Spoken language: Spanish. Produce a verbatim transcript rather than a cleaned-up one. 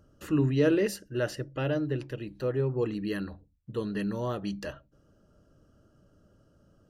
Fluviales la separan del territorio boliviano, donde no habita.